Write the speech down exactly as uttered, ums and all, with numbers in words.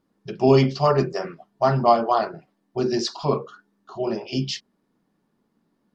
The boy prodded them one by one with his crook, calling each